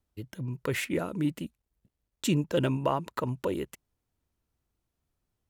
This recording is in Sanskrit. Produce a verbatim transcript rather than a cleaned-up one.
एतं पश्यामीति चिन्तनं मां कम्पयति।